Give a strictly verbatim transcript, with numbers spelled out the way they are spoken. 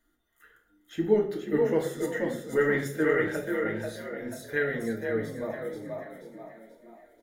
She walked across the street, wearing staring at her and staring at her mouth.